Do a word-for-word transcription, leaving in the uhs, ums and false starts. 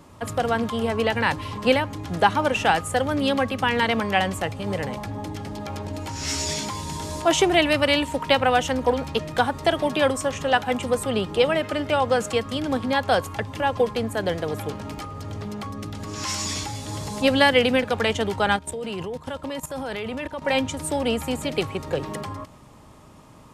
परवानगी घ्यावी लागणार। गेल्या दहा वर्षात सर्व नियम अटी पाळणाऱ्या मंडळांसाठी निर्णय। पश्चिम रेल्वेवरील फुकट्या प्रवाशांकडून एकाहत्तर कोटी अडुसष्ट लाखांची वसुली। केवळ एप्रिल ते ऑगस्ट या तीन महिन्यातच अठरा कोटींचा दंड वसूल। येवला रेडीमेड कपड्याच्या दुकानात चोरी, रोख रकमेसह रेडीमेड कपड्यांची चोरी, सीसीटीव्हीत कैद।